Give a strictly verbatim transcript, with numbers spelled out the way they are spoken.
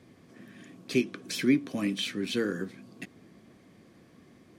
Keep three points reserve